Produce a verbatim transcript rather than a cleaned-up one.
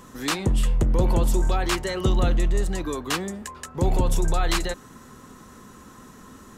Revenge. Bro caught two bodies that look like did this nigga green. Bro caught two bodies that